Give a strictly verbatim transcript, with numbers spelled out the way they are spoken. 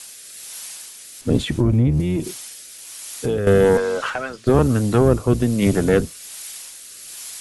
ماشي، قولي لي. آه خمس دول من دول حوض النيل اللي هي